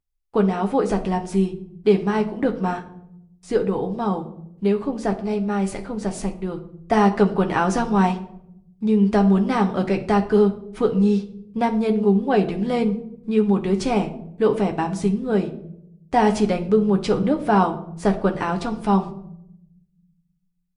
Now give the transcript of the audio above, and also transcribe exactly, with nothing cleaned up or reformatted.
Quần áo vội giặt làm gì, để mai cũng được mà. Rượu đồ ố màu, nếu không giặt ngay mai sẽ không giặt sạch được. Ta cầm quần áo ra ngoài. Nhưng ta muốn nàng ở cạnh ta cơ, Phượng Nhi. Nam nhân ngúng nguẩy đứng lên, như một đứa trẻ, lộ vẻ bám dính người. Ta chỉ đành bưng một chậu nước vào, giặt quần áo trong phòng.